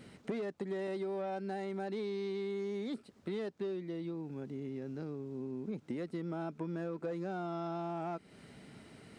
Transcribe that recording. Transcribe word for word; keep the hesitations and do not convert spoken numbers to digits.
Приятелею Анной Марии, приятелею Мария, ну, ты эти мапу meu caiga.